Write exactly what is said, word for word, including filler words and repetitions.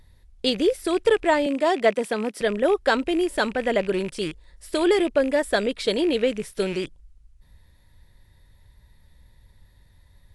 ఇది సూత్రప్రాయంగా గత సంవత్సరంలో కంపెనీ సంపదల గురించి స్థూలరూపంగా సమీక్షని నివేదిస్తుంది.